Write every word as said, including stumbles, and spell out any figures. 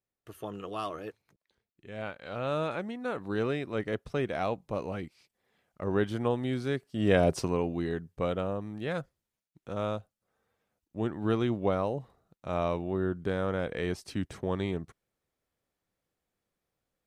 performed in a while, right? Yeah, uh, I mean, not really. Like, I played out, but like original music, yeah, it's a little weird. But um, yeah, uh, went really well. Uh, we're down at A S two twenty and